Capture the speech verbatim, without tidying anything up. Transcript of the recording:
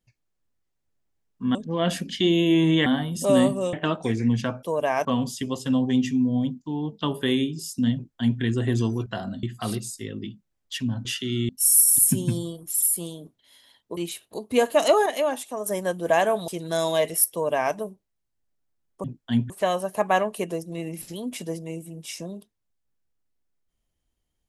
Mas eu acho que é mais, né? Aham. Aquela coisa, no Dourado. Japão, se você não vende muito, talvez, né, a empresa resolva tá, né, e falecer ali. Te mate. Sim, sim. O lixo- o pior que eu, eu acho que elas ainda duraram, muito, que não era estourado, A empresa porque elas acabaram o quê? dois mil e vinte, dois mil e vinte e um?